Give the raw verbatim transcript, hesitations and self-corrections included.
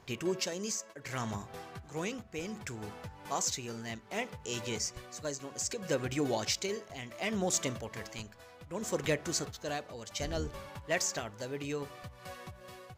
T two Chinese drama Growing Pain two, cast, real name and ages. So guys, don't skip the video, watch till end, and most important thing, don't forget to subscribe our channel. Let's start the video.